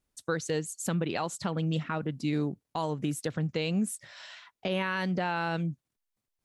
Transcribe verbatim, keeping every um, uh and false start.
versus somebody else telling me how to do all of these different things. And um,